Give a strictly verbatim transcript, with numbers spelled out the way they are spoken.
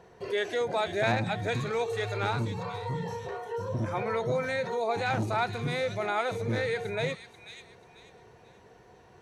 के के उपाध्याय, अध्यक्ष लोक चेतना। हम लोगों ने दो हज़ार सात में बनारस में एक नई